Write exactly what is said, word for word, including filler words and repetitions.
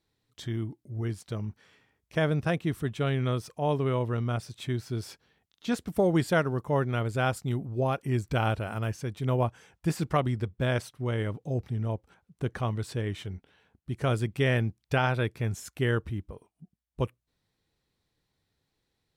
to wisdom. Kevin, thank you for joining us all the way over in Massachusetts. Just before we started recording, I was asking you, what is data? And I said, you know what, this is probably the best way of opening up the conversation, because again, data can scare people.